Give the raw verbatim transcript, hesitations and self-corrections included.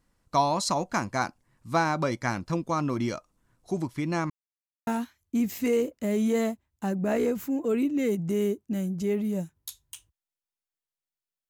có sáu cảng cạn và bảy cảng thông quan nội địa. Khu vực phía Nam Ife ẹ̀yẹ àgbáyé fún orílẹ̀-èdè Nàìjíríà.